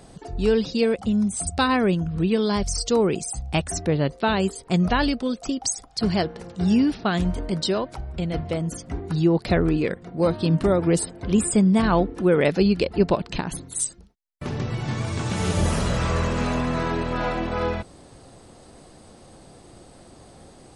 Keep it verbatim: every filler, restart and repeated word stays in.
You'll hear inspiring real-life stories, expert advice, and valuable tips to help you find a job and advance your career. Work in Progress. Listen now wherever you get your podcasts.